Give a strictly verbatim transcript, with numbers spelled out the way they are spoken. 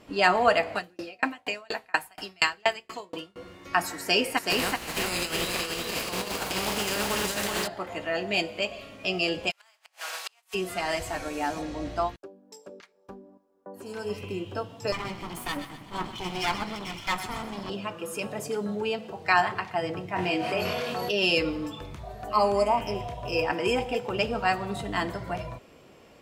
Y ahora, cuando llega Mateo a la casa y me habla de coding, a sus seis años, digo yo, increíble cómo hemos ido evolucionando, porque realmente en el tema de tecnología sí se ha desarrollado un montón. Ha sido distinto, pero interesante, porque digamos en el caso de mi hija, que siempre ha sido muy enfocada académicamente, eh, ahora el, eh, a medida que el colegio va evolucionando, pues